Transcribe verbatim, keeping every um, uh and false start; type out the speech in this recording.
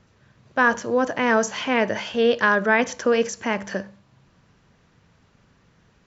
But what else had he a right to expect?